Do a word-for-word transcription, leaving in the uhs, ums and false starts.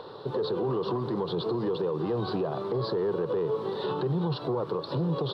Que según los últimos estudios de audiencia S R P, tenemos cuatrocientos